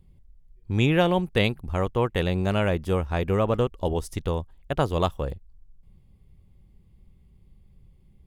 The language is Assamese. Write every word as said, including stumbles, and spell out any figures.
মীৰ আলম টেংক ভাৰতৰ তেলেংগানা ৰাজ্যৰ হায়দৰাবাদত অৱস্থিত এটা জলাশয়।